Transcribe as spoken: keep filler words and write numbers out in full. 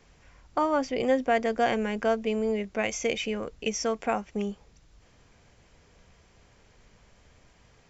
all was witnessed by the girl and my girl beaming with pride said she is so proud of me